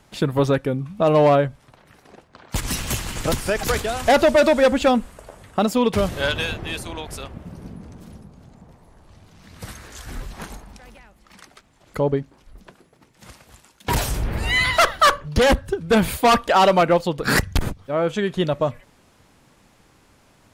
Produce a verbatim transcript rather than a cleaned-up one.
For a second. I don't know why. Perfekt breaka. Ett upp, ett upp, jag pushar han. Han är solo tror jag. Ja, det, det är solo också. Kobe. Get the fuck out of my drop zone. Jag försöker kidnappa.